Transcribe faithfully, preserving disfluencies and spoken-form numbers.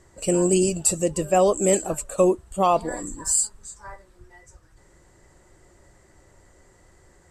can lead to the development of coat problems.